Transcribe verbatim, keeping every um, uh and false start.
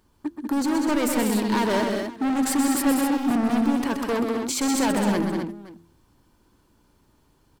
गोजौ फरायसालि आरो मुलुगसोलोंसालि मोन्नैबो थाखोआव थिसनजादोंमोन।